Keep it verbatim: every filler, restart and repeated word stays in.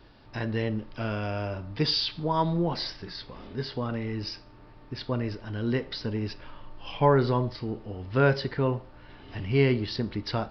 And then uh, this one, what's this one? This one is this one is an ellipse that is horizontal or vertical, and here you simply type